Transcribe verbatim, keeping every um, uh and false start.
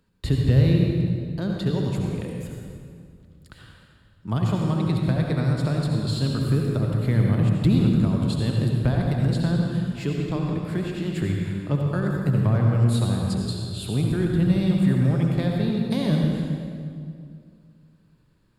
Today until the twenty-eighth. Maish on the mic is back at Einstein's on December fifth. Doctor Karen Maish, Dean of the College of STEM, is back, and this time she'll be talking to Chris Gentry of Earth and Environmental Sciences. Swing through at ten a.m. for your morning caffeine and